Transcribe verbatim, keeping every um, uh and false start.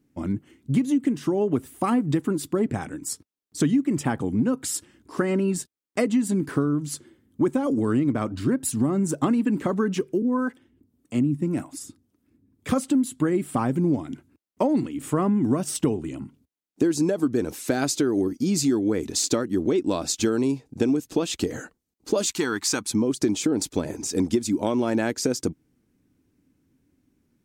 One gives you control with five different spray patterns, so you can tackle nooks, crannies, edges, and curves without worrying about drips, runs, uneven coverage, or anything else. Custom Spray five in one, only from Rust-Oleum. There's never been a faster or easier way to start your weight loss journey than with PlushCare. PlushCare accepts most insurance plans and gives you online access to